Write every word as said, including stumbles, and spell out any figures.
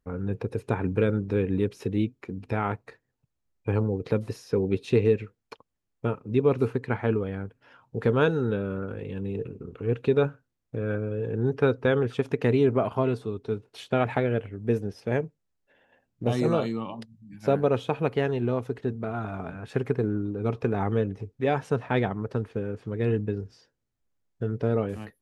ان انت تفتح البراند اللبس ليك بتاعك، فاهم، وبتلبس وبيتشهر. دي برضو فكرة حلوة يعني. وكمان آه، يعني غير كده، آه، ان انت تعمل شيفت كارير بقى خالص وتشتغل حاجة غير البيزنس، فاهم. بس ايوه انا ايوه اه بس أنا فعلا. برشح لك يعني اللي هو فكرة بقى شركة ال- إدارة الأعمال دي دي أحسن حاجة عامة في في مجال البيزنس. انت ايه رأيك؟